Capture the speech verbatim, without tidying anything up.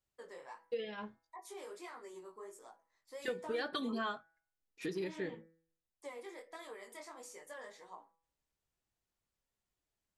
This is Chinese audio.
的，对吧？对呀，它却有这样的一个规则，所以当就不要动有它，直接是。嗯，对，就是当有人在上面写字儿的时候，